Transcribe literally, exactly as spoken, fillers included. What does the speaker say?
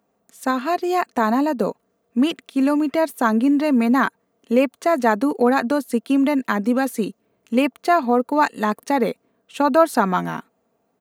ᱥᱟᱦᱟᱨ ᱨᱮᱭᱟᱜ ᱛᱟᱱᱟᱞᱟ ᱫᱚ ᱢᱤᱫ ᱠᱤᱞᱳᱢᱤᱴᱟᱨ ᱥᱟᱹᱜᱤᱧ ᱨᱮ ᱢᱮᱱᱟᱜ ᱞᱮᱯᱪᱟ ᱡᱟᱹᱫᱩ ᱚᱲᱟᱜ ᱫᱚ ᱥᱤᱠᱤᱢ ᱨᱮᱱ ᱟᱹᱫᱤᱵᱟᱹᱥᱤ ᱞᱮᱯᱪᱟ ᱦᱚᱲ ᱠᱚᱣᱟᱜ ᱞᱟᱠᱪᱟᱨ ᱮ ᱥᱚᱫᱚᱨ ᱥᱟᱢᱟᱝᱼᱟ ᱾